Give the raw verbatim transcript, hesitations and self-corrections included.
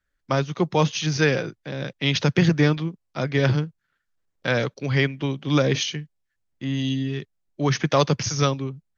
Mas o que eu posso te dizer é, é a gente está perdendo a guerra é, com o Reino do, do Leste e o hospital está precisando